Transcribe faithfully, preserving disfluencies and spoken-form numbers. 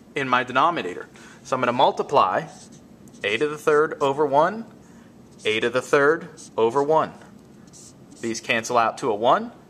in my denominator. So I'm going to multiply a to the third over one, a to the third over one. These cancel out to a one,